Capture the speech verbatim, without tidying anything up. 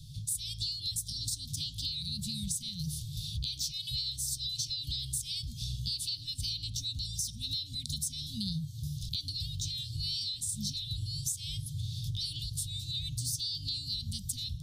said you must also take care of yourself. And Shenhui so Xiaolan said, if you have any troubles, remember to tell me. And Wang Jiahui as Jiang Hu said, I look forward to seeing you at the top